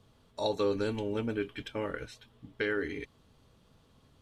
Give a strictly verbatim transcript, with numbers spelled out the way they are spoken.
Although then limited guitarist, Barry